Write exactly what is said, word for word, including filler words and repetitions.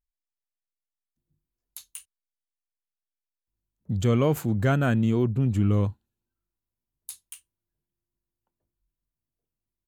Jọ̀lọ́ọ̀fù Ghana ni ó dùn jùlọ.